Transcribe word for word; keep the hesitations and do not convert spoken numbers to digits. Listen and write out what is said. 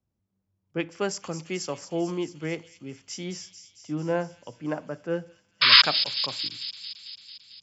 Breakfast consists of wholemeal bread with cheese, tuna or peanut butter, and a cup of coffee.